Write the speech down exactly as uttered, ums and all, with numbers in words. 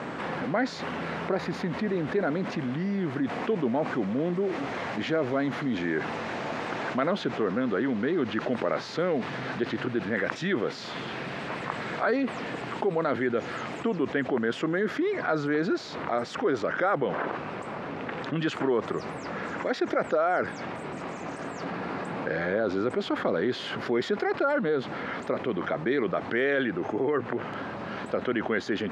Mas, para se sentir inteiramente livre de todo o mal que o mundo já vai infligir. Mas não se tornando aí um meio de comparação de atitudes negativas. Aí, como na vida tudo tem começo, meio e fim, às vezes as coisas acabam. Um diz pro outro, vai se tratar. É, às vezes a pessoa fala isso, foi se tratar mesmo. Tratou do cabelo, da pele, do corpo, tratou de conhecer gente